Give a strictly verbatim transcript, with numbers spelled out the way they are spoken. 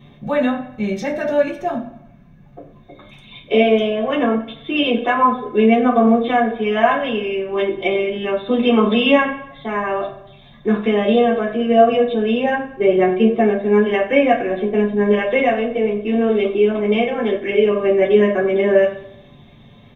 Bueno, eh, ¿ya está todo listo? Eh, bueno, sí, estamos viviendo con mucha ansiedad y bueno, en los últimos días ya nos quedarían a partir de hoy ocho días de la Fiesta Nacional de la Pera, pero la Fiesta Nacional de la Pera veinte, veintiuno y veintidós de enero en el predio Buen Darío de Camioneros de